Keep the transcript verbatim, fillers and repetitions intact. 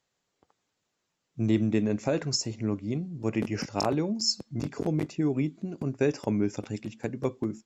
Neben den Entfaltungstechnologien wurde die Strahlungs-, Mikrometeoriten- und Weltraummüll-Verträglichkeit überprüft.